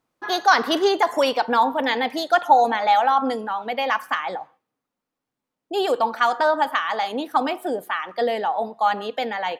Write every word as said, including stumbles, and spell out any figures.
เมื่อกี้ก่อนที่พี่จะคุยกับน้องคนนั้นนะพี่ก็โทรมาแล้วรอบหนึ่งน้องไม่ได้รับสายหรอนี่อยู่ตรงเคาน์เตอร์ภาษาอะไรนี่เขาไม่สื่อสารกันเลยเหรอองค์กรนี้เป็นอะไร